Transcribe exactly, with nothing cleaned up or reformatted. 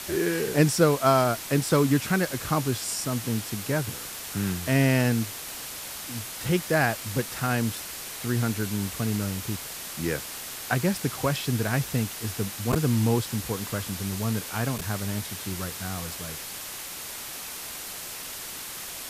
Yeah. And so, uh, and so you're trying to accomplish something together, mm. and take that, but times three hundred twenty million people. Yeah. I guess the question that I think is the one of the most important questions, and the one that I don't have an answer to right now, is like,